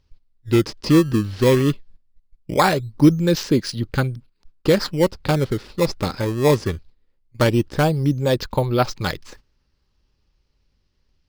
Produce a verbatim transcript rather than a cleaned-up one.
they'd still be very... Why, goodness sakes, you can guess what kind of a fluster I was in by the time midnight come last night.